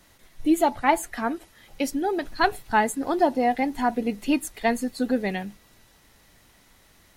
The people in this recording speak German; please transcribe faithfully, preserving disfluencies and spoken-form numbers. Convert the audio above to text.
Dieser Preiskampf ist nur mit Kampfpreisen unter der Rentabilitätsgrenze zu gewinnen.